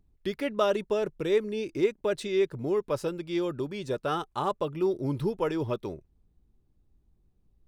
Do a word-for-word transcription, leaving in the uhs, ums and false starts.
Ticket બારી પર પ્રેમની એક પછી એક મૂળ પસંદગીઓ ડૂબી જતાં આ પગલું ઊંધું પડ્યું હતું.